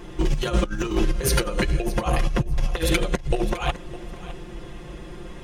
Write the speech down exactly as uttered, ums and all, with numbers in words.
Yeah, it's gonna be alright. It's gonna be alright.